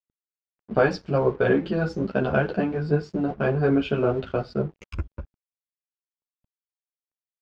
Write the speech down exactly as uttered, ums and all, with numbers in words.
Weiß-blaue Belgier sind eine alteingesessene einheimische Landrasse.